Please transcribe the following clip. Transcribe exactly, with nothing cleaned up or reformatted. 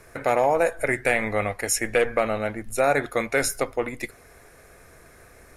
Le parole ritengono che si debbano analizzare il contesto politico